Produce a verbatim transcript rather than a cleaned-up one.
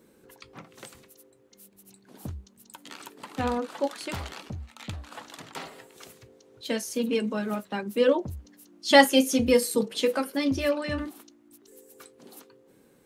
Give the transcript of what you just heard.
Так, коксик. Сейчас себе вот так беру. Сейчас я себе супчиков наделаю.